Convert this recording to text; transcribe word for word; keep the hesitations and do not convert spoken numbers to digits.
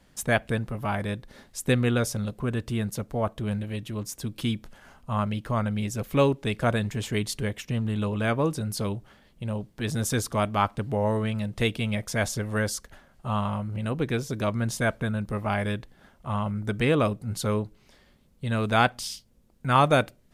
stepped in, provided stimulus and liquidity and support to individuals to keep um, economies afloat. They cut interest rates to extremely low levels. And so, you know, businesses got back to borrowing and taking excessive risk, um, you know, because the government stepped in and provided um, the bailout. And so, you know, that's now that